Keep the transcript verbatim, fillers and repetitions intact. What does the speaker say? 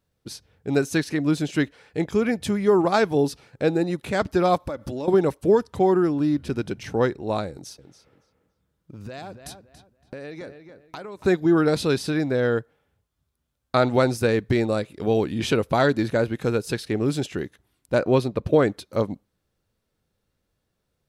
in that six-game losing streak, including to your rivals, and then you capped it off by blowing a fourth-quarter lead to the Detroit Lions. That, and again, I don't think we were necessarily sitting there on Wednesday being like, well, you should have fired these guys because of that six-game losing streak. That wasn't the point of